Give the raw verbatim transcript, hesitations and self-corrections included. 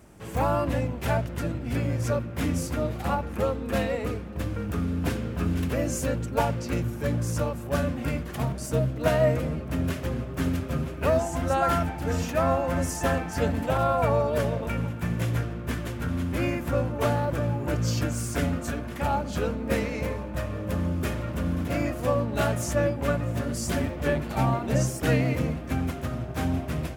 Frowning captain, he's a peaceful opera maid. Is it what he thinks of when he cocks a blade? No love to show a sentinel, even where the witches seem to conjure me. Evil nights they went through sleeping honestly.